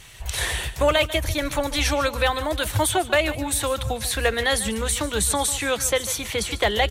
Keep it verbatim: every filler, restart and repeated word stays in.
Pour la quatrième fois en dix jours, le gouvernement de François Bayrou se retrouve sous la menace d'une motion de censure. Celle-ci fait suite à l'acte